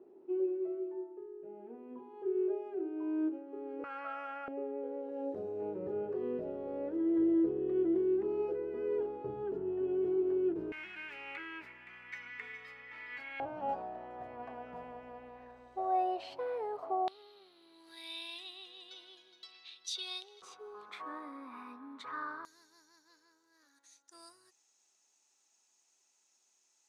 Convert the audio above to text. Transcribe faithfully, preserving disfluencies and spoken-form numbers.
为山红为卷起春潮。